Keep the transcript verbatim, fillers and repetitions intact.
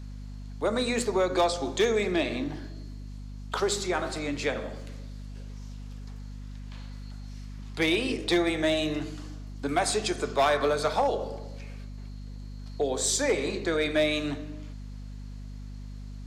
When we use the word gospel, do we mean Christianity in general? B, do we mean the message of the Bible as a whole? Or C, do we mean